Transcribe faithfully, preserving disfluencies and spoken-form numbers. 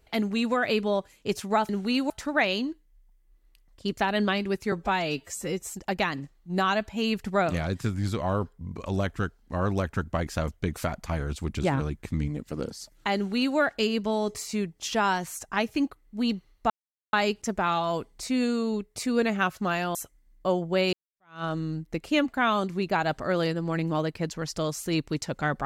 And we were able, it's rough and we were terrain. Keep that in mind with your bikes. It's, again, not a paved road. Yeah, it's, these are electric, our electric bikes have big fat tires, which is yeah. really convenient for this. And we were able to just, I think we biked about two, two and a half miles away from the campground. We got up early in the morning while the kids were still asleep. We took our